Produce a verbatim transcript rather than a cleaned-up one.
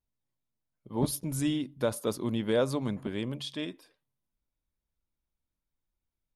Wussten Sie, dass das Universum in Bremen steht?